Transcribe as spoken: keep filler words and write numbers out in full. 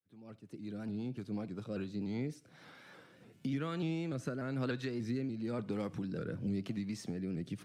تو مارکت ایرانی که تو مارکت خارجی نیست. ایرانی مثلا حالا جیزی میلیارد دلار پول داره، اون یکی دویست میلیون، یکی